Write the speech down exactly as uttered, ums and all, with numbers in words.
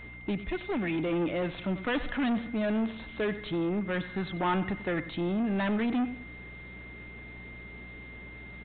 The epistle reading is from First Corinthians thirteen, verses one to thirteen, and I'm reading